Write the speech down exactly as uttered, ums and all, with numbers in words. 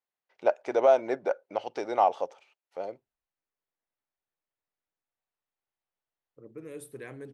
لأ، كده بقى نبدأ نحُط إيدينا على الخطر، فاهم؟ ربنا يستر يا عم.